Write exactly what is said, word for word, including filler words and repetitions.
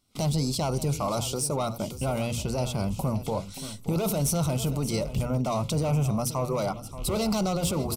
但是一下子就少了十四万粉，让人实在是很困惑。有的粉丝很是不解，评论道：这叫是什么操作呀？昨天看到的是五